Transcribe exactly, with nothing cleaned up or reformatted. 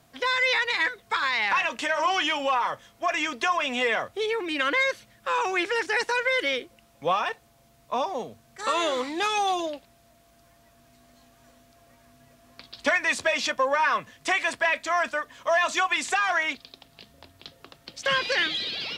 Darien Empire! I don't care who you are! What are you doing here? You mean on Earth? Oh, we've left Earth already. What? Oh. Oh, no! Turn this spaceship around. Take us back to Earth, or, or else you'll be sorry! Stop them!